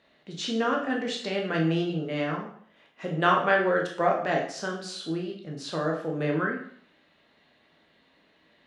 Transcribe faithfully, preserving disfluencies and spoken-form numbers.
Did she not understand my meaning now? Had not my words brought back some sweet and sorrowful memory?